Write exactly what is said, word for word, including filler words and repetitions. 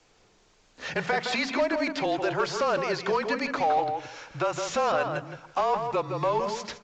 In fact, she's going to be told that her son is going to be called the Son of the Most